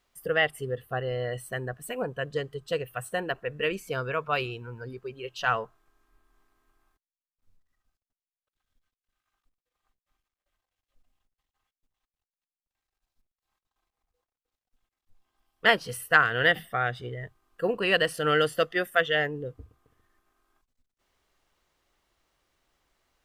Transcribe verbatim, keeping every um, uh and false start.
estroversi per fare stand up. Sai quanta gente c'è che fa stand up, è bravissima, però poi non, non gli puoi dire ciao. Eh, ci sta, non è facile. Comunque io adesso non lo sto più facendo.